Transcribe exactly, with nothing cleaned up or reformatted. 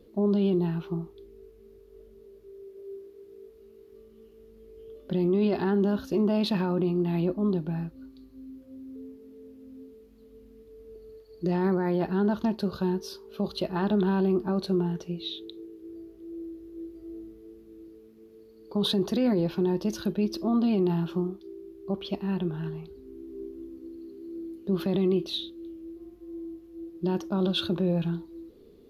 onder je navel. Breng nu je aandacht in deze houding naar je onderbuik. Daar waar je aandacht naartoe gaat, volgt je ademhaling automatisch. Concentreer je vanuit dit gebied onder je navel op je ademhaling. Doe verder niets. Laat alles gebeuren.